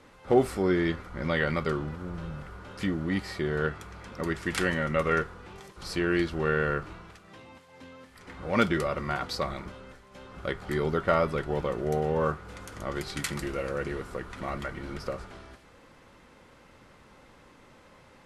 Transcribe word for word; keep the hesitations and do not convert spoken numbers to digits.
hopefully in like another few weeks here, I'll be featuring another series where I want to do out of maps on like the older C O Ds, like World at War. Obviously you can do that already with like mod menus and stuff.